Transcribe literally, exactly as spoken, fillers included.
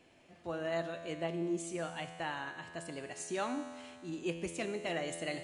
poder eh, dar inicio a esta, a esta celebración y, y especialmente agradecer al